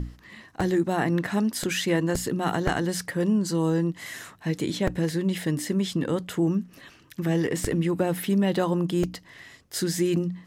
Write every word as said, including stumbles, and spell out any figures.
alle über einen Kamm zu scheren, dass immer alle alles können sollen, halte ich ja persönlich für einen ziemlichen Irrtum, weil es im Yoga viel mehr darum geht, zu sehen,